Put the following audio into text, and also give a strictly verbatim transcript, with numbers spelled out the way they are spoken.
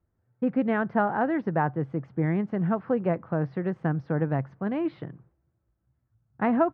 He could now tell others about this experience and hopefully get closer to some sort of explanation. I hope